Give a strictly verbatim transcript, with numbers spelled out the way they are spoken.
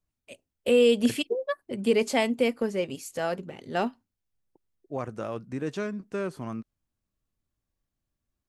E, e di E film di recente cosa hai visto di bello? guarda, di recente sono